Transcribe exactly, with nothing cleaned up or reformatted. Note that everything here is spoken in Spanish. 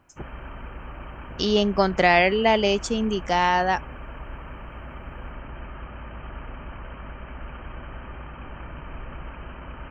y encontrar la leche indicada.